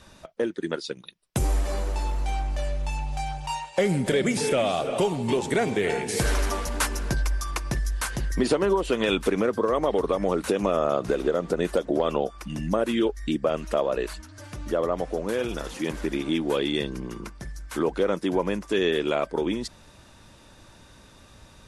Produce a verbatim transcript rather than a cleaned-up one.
el primer segmento. Entrevista con los grandes. Mis amigos, en el primer programa abordamos el tema del gran tenista cubano Mario Iván Tavares. Ya hablamos con él, nació en Pirigüí, ahí en lo que era antiguamente la provincia